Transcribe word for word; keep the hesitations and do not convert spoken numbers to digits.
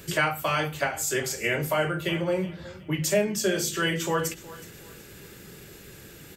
Cat five, Cat six, and fiber cabling, we tend to stray towards